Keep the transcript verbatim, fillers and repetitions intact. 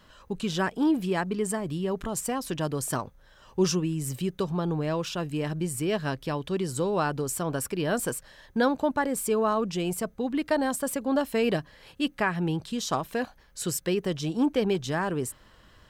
o que já inviabilizaria o processo de adoção. O juiz Vitor Manuel Xavier Bezerra, que autorizou a adoção das crianças, não compareceu à audiência pública nesta segunda-feira e Carmen Kirchhofer, suspeita de intermediário